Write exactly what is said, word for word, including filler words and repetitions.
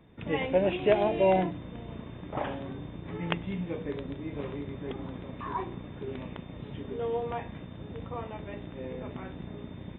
Okay. You finished it up, or? No, Max, you can't have it.